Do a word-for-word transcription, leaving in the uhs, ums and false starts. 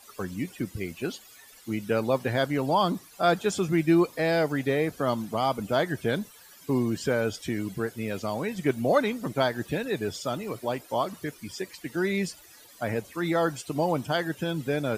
or YouTube pages. We'd uh, love to have you along, uh, just as we do every day from Rob in Tigerton, who says to Brittany, as always, good morning from Tigerton. It is sunny with light fog, fifty-six degrees. I had three yards to mow in Tigerton, then a